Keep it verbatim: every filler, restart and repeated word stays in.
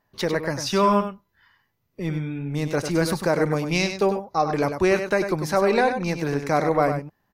escuchar la canción, eh, mientras iba en su carro en movimiento, abre la puerta y comienza a bailar mientras el carro va en